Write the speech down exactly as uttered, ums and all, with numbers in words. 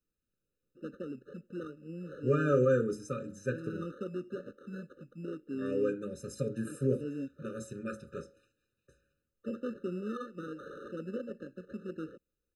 le triplavon. Ouais, ouais, ouais, c'est ça, exactement. Euh, ça déclare plus, triplet. Ah ouais, non, ça sort du four. Non, c'est masterclass. Quand est-ce que moi, bah, ça a déjà été un peu plus